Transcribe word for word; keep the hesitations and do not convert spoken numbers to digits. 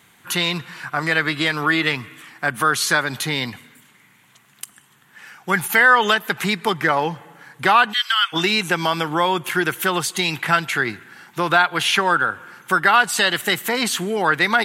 I'm going to begin reading at verse seventeen. When Pharaoh let the people go, God did not lead them on the road through the Philistine country, though that was shorter. For God said, if they face war, they might